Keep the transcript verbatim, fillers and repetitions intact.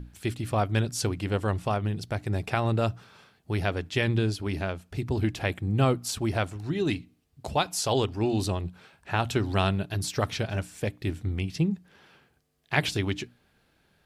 fifty-five minutes, so we give everyone five minutes back in their calendar. We have agendas. We have people who take notes. We have really quite solid rules on how to run and structure an effective meeting, actually, which